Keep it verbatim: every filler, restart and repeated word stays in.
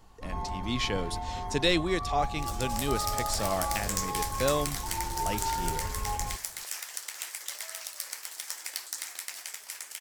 and T V shows. Today we are talking the newest Pixar animated film, Lightyear.